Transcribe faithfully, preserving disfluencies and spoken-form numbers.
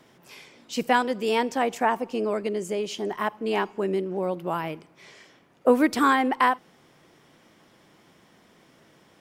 She founded the anti-trafficking organization Apniap Women Worldwide. Over time, Ap